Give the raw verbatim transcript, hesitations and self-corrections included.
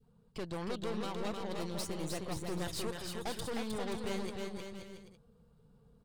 que dans le dos marois pour dénoncer les accords commerciaux entre l'Union européenne